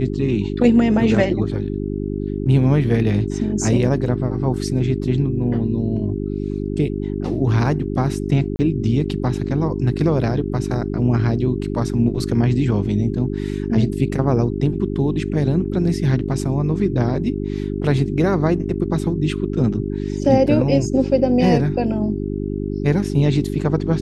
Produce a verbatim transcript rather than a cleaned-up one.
G três. Tua irmã é mais velha. Minha irmã é mais velha, é. Sim, sim. Aí ela gravava a Oficina G três no... no, no... Porque o rádio passa, tem aquele dia que passa aquela, naquele horário passa uma rádio que passa música mais de jovem, né? Então a gente ficava lá o tempo todo esperando para nesse rádio passar uma novidade pra gente gravar e depois passar o dia escutando. Sério? Então, esse não foi da minha era, época, não. Era assim, a gente ficava tipo